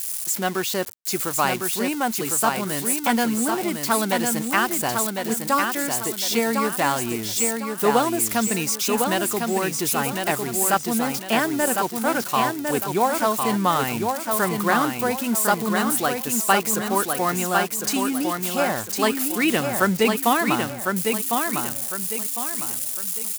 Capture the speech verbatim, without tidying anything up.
membership to provide membership free monthly supplements free monthly and unlimited telemedicine and unlimited access telemedicine with doctors access that share your values. Share your the values. Wellness Company's Chief Wellness Medical Board designed every supplement and medical protocol with your health in mind. From groundbreaking supplements like the Spike Support Formula to unique care like Freedom from Big Pharma. From Big Pharma. From Big Pharma.